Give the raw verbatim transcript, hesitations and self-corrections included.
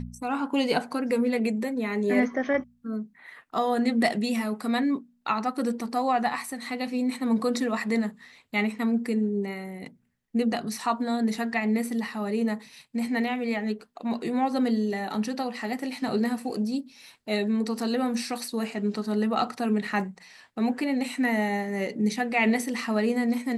صراحة كل دي افكار جميلة جدا يعني، يا انا ريت. استفدت. اه نبدأ بيها. وكمان اعتقد التطوع ده احسن حاجة فيه ان احنا ما نكونش لوحدنا. يعني احنا ممكن آه، نبدأ بأصحابنا، نشجع الناس اللي حوالينا ان احنا نعمل يعني م- معظم الأنشطة والحاجات اللي احنا قلناها فوق دي آه، متطلبة مش شخص واحد، متطلبة اكتر من حد. فممكن ان احنا نشجع الناس اللي حوالينا ان احنا